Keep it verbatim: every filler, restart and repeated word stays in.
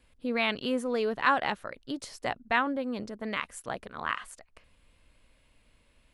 He ran easily without effort, each step bounding into the next like an elastic.